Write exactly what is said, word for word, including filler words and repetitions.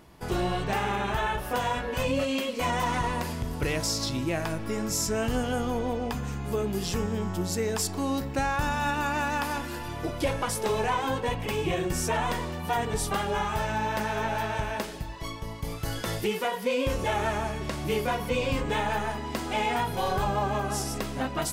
Toda a família, preste atenção, vamos juntos escutar o que a pastoral da criança vai nos falar. Viva a vida, viva a vida, é a voz da pastoral.